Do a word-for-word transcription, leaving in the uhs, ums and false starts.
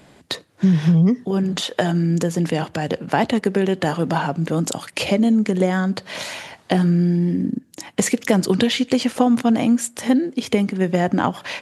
Mhm. Und ähm, da sind wir auch beide weitergebildet. Darüber haben wir uns auch kennengelernt. Ähm, es gibt ganz unterschiedliche Formen von Ängsten. Ich denke, wir werden auch